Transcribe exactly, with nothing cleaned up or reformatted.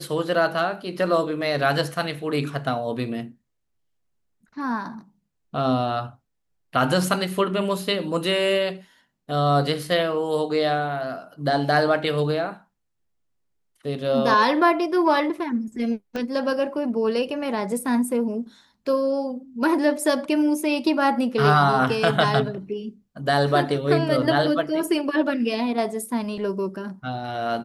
सोच रहा था कि चलो अभी मैं राजस्थानी फूड ही खाता हूँ अभी मैं। हाँ। आ, राजस्थानी फूड में मुझसे मुझे अ, जैसे वो हो गया, दाल दाल बाटी हो गया। फिर अ, दाल बाटी तो वर्ल्ड फेमस है। मतलब अगर कोई बोले कि मैं राजस्थान से हूँ तो मतलब सबके मुंह से एक ही बात निकलेगी कि दाल हाँ बाटी। दाल बाटी वही तो मतलब दाल वो बाटी। तो सिंबल बन गया है राजस्थानी लोगों का।